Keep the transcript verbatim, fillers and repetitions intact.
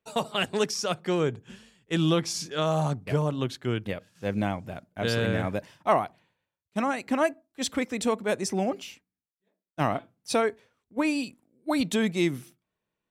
Oh, it looks so good. It looks, oh, yep. God, it looks good. Yep, they've nailed that. Absolutely yeah. nailed that. All right. Can I can I just quickly talk about this launch? All right. So we we do give